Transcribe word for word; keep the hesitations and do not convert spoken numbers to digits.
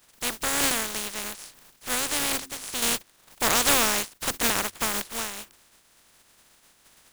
They burn their leavings, throw them into the sea, or otherwise put them out of harm's way.